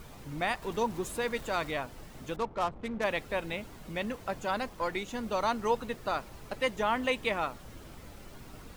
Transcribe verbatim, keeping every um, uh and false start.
ਮੈਂ ਉਦੋਂ ਗੁੱਸੇ ਵਿੱਚ ਆ ਗਿਆ ਜਦੋਂ ਕਾਸਟਿੰਗ ਡਾਇਰੈਕਟਰ ਨੇ ਮੈਨੂੰ ਅਚਾਨਕ ਆਡੀਸ਼ਨ ਦੌਰਾਨ ਰੋਕ ਦਿੱਤਾ ਅਤੇ ਜਾਣ ਲਈ ਕਿਹਾ।